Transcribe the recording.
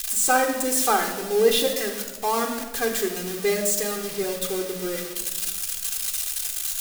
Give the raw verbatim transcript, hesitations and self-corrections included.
Aside of this fire, the militia and armed countrymen advanced down the hill toward the bridge.